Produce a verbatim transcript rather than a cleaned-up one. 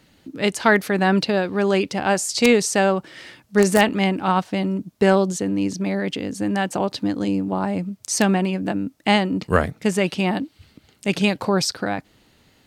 it's hard for them to relate to us too. So resentment often builds in these marriages, and that's ultimately why so many of them end. Right. Because they can't, they can't course correct.